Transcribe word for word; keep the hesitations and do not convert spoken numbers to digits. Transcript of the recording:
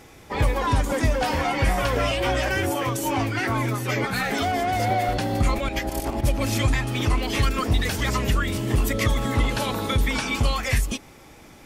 Come on, pop a shot at me, I'm a hard not need to get hungry. To kill you, need half of a V E R S E.